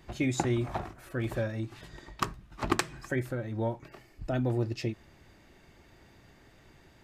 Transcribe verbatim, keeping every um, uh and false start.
Q C three thirty, three thirty watt. Don't bother with the cheap.